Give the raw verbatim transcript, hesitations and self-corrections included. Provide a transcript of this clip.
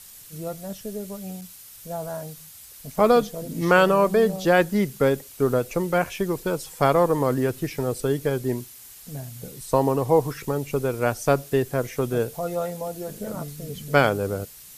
زیاد نشده با این روند؟ حالا منابع جدید باید دولت، چون بخشی گفته از فرار مالیاتی شناسایی کردیم، بله. سامانه ها هوشمند شده، رصد بهتر شده، پایه‌های مالیاتی هم افزایش پیدا. بله بله